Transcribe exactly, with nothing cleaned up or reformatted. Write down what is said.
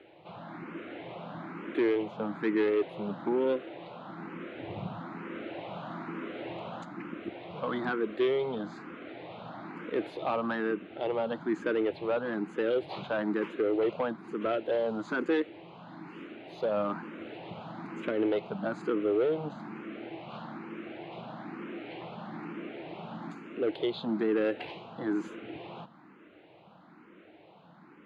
Doing some figure eights in the pool. What we have it doing is it's automated, automatically setting its rudder and sails to try and get to a waypoint that's about there in the center. So it's trying to make the best of the rings. Location data is